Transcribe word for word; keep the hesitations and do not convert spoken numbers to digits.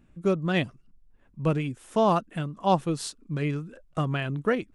good man, but he thought an office made a man great.